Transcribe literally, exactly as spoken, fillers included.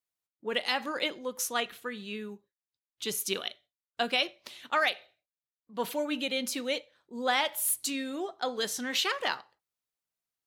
Whatever it looks like for you, just do it. Okay? All right. Before we get into it, let's do a listener shout out.